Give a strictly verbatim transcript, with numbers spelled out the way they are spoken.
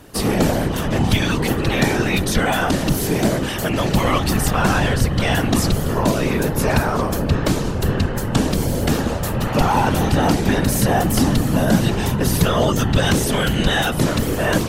And you can nearly drown in fear, and the world conspires against to pull you down. Bottled up in sentiment, as though the best were never meant